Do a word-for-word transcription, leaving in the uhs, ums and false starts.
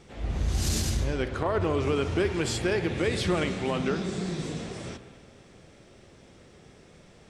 And the Cardinals with a big mistake, a base running blunder.